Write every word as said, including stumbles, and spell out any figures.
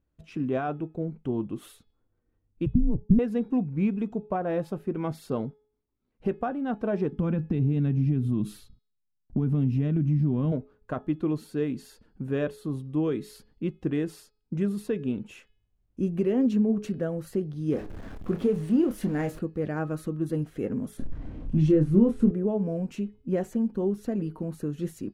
compartilhado com todos. E tem um exemplo bíblico para essa afirmação. Reparem na trajetória terrena de Jesus. O Evangelho de João, capítulo seis, versos dois e três, diz o seguinte: E grande multidão o seguia, porque via os sinais que operava sobre os enfermos. E Jesus subiu ao monte e assentou-se ali com os seus discípulos.